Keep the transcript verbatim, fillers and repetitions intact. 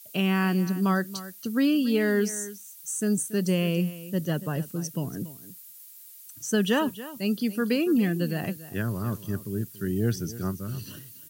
and marked three years since the day the Dead Life was born. So, Joe, thank you for being here today. Yeah, wow, I can't believe three years has gone by.